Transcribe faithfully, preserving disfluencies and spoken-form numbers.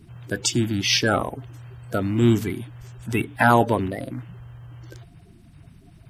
the T V show, the movie, the album name.